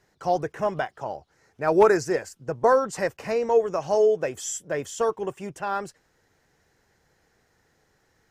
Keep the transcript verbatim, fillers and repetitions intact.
called the comeback call. Now what is this? The birds have came over the hole, they've, they've circled a few times.